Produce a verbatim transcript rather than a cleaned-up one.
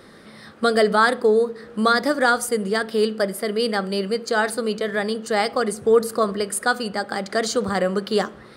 मंगलवार को माधवराव सिंधिया खेल परिसर में नवनिर्मित चार सौ मीटर रनिंग ट्रैक और स्पोर्ट्स कॉम्प्लेक्स का फीता काटकर शुभारंभ किया।